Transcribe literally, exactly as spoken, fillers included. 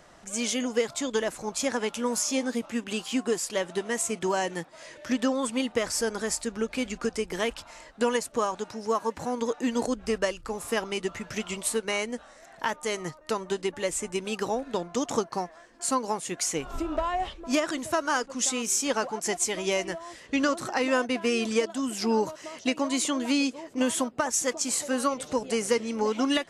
exiger l'ouverture de la frontière avec l'ancienne République yougoslave de Macédoine. Plus de onze mille personnes restent bloquées du côté grec dans l'espoir de pouvoir reprendre une route des Balkans fermée depuis plus d'une semaine. Athènes tente de déplacer des migrants dans d'autres camps sans grand succès. Hier, une femme a accouché ici, raconte cette Syrienne. Une autre a eu un bébé il y a douze jours. Les conditions de vie ne sont pas satisfaisantes pour des animaux. Nous ne